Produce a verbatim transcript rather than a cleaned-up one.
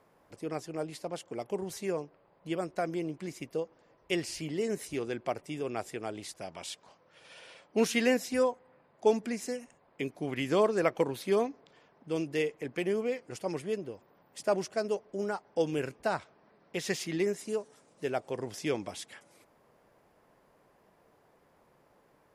El Partido Nacionalista Vasco, la corrupción, llevan también implícito el silencio del Partido Nacionalista Vasco. Un silencio cómplice, encubridor de la corrupción, donde el P N V, lo estamos viendo, está buscando una omertá, ese silencio de la corrupción vasca.